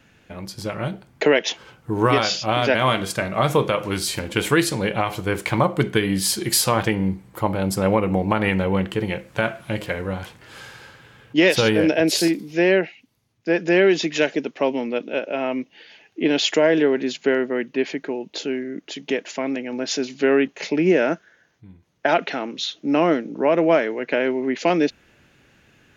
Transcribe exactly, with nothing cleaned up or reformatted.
Is that right? Correct. Right. Yes, uh, exactly. Now I understand. I thought that was you know, just recently after they've come up with these exciting compounds and they wanted more money and they weren't getting it. That okay, right. Yes, so, yeah, and, and see, there, there, there is exactly the problem that uh, um, in Australia it is very, very difficult to, to get funding unless there's very clear hmm. outcomes known right away. Okay, well, we fund this.